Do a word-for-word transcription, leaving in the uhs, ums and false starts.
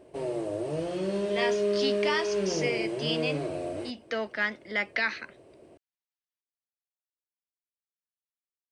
Las chicas se detienen y tocan la caja.